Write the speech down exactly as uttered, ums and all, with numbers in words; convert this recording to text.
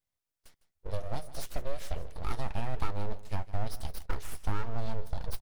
The lift distribution and other aerodynamic characteristics are strongly influenced